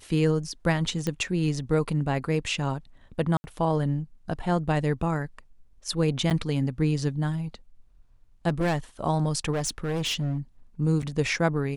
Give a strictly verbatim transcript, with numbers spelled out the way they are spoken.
fields, branches of trees broken by grape-shot, but not fallen, upheld by their bark, swayed gently in the breeze of night. A breath, almost a respiration, moved the shrubbery